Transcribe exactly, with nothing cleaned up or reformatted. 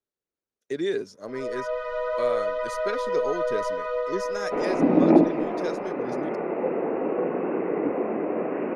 It is. I mean, it's uh, especially the Old Testament. It's not as much in the New Testament, but it's New